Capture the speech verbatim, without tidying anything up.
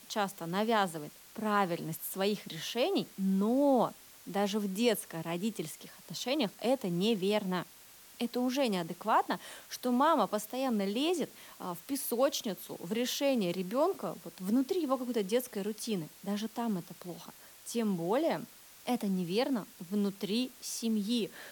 часто навязывает правильность своих решений, но даже в детско-родительских отношениях это неверно. Это уже неадекватно, что мама постоянно лезет в песочницу, в решение ребенка, вот внутри его какой-то детской рутины. Даже там это плохо. Тем более это неверно внутри семьи,